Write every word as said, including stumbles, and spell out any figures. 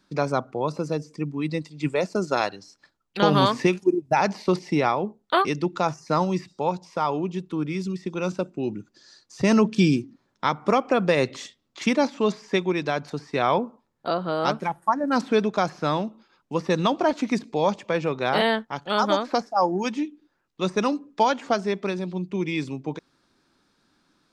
das apostas é distribuído entre diversas áreas, como Aham. Seguridade Social, Ah, Educação, Esporte, Saúde, Turismo e Segurança Pública. Sendo que a própria Bet tira a sua Seguridade Social, Aham. atrapalha na sua educação, você não pratica esporte para jogar, É. acaba com Aham. sua saúde, você não pode fazer, por exemplo, um turismo, porque